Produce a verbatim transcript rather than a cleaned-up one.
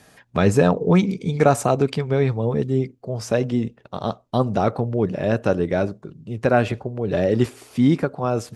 Mas é um en- engraçado que o meu irmão, ele consegue a- andar com mulher, tá ligado? Interagir com mulher. Ele fica com as